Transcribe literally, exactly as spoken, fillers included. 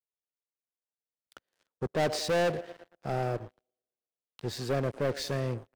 With that said, um, this is N F X saying,